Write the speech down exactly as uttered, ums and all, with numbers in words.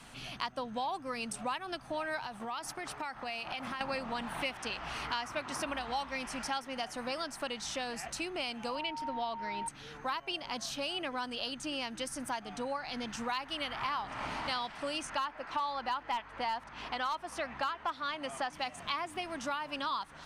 at the Walgreens right on the corner of Rossbridge Parkway and Highway one fifty. Uh, I spoke to someone at Walgreens who tells me that surveillance footage shows two men going into the Walgreens, wrapping a chain around the A T M just inside the door and then dragging it out. Now, police got the call about that theft. An officer got behind the suspects as they were driving off.